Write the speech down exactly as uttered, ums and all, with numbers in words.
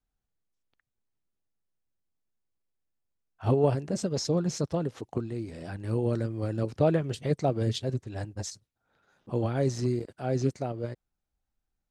هو هندسة بس هو لسه طالب في الكلية، يعني هو لما لو طالع مش هيطلع بشهادة الهندسة. هو عايز ي- عايز يطلع بقى.